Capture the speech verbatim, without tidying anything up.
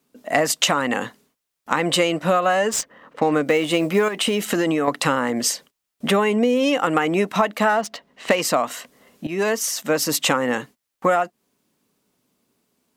as China. I'm Jane Perlez, former Beijing bureau chief for The New York Times. Join me on my new podcast, Face Off, U S versus China, where I'll